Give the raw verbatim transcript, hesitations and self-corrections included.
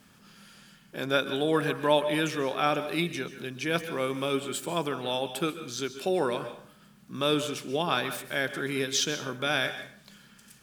and that the Lord had brought Israel out of Egypt. Then Jethro, Moses' father-in-law, took Zipporah, Moses' wife, after he had sent her back,